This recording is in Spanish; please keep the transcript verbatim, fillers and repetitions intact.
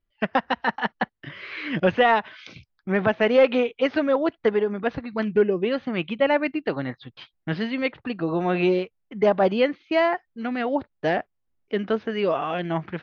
O sea, me pasaría que eso me gusta, pero me pasa que cuando lo veo se me quita el apetito con el sushi. No sé si me explico, como que de apariencia no me gusta, entonces digo, ay, no,